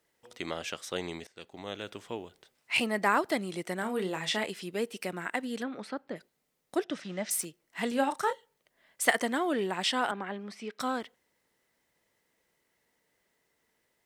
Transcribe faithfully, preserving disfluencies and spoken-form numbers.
وقتي مع شخصين مثلكما لا تفوت. حين دعوتني لتناول العشاء في بيتك مع أبي لم أصدق، قلت في نفسي هل يعقل؟ سأتناول العشاء مع الموسيقار